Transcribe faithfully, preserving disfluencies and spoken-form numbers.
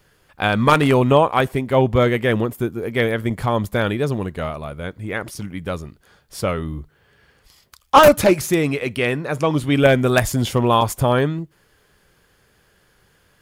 Uh, money or not, I think Goldberg, again, once the, again everything calms down, he doesn't want to go out like that. He absolutely doesn't. So I'll take seeing it again, as long as we learn the lessons from last time.